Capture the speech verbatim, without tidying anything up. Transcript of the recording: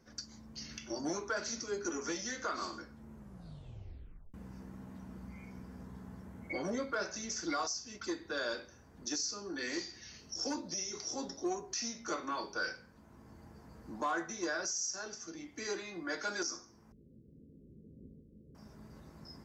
Homeopathy तो एक रवैये का नाम है। होम्योपैथी फिलॉसफी के तहत जिस्म ने खुद ही खुद को ठीक करना होता है। Body as self repairing mechanism.